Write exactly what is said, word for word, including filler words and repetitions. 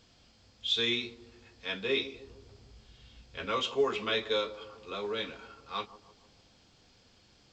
C, and D. And those chords make up La Reina. I'll